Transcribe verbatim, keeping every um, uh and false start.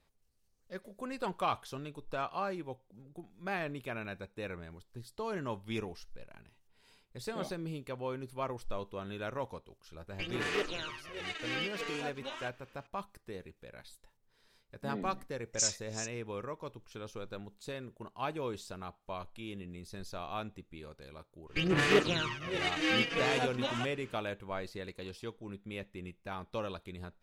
Ei, kun, kun niitä on kaksi, on niinku tää aivo, kun mä en ikänä näitä termejä, mutta siis toinen on virusperäinen. Ja se on Joo. se, mihinkä voi nyt varustautua niillä rokotuksilla tähän virukseen. Mutta ne myöskin levittää tätä bakteeriperäistä. Ja tähän mm. bakteeriperäiseen ei voi rokotuksilla suojata, mutta sen kun ajoissa nappaa kiinni, niin sen saa antibiooteilla kuriin. Ja tämä ei ole niin kuin medical advice, eli jos joku nyt miettii, niin tämä on todellakin ihan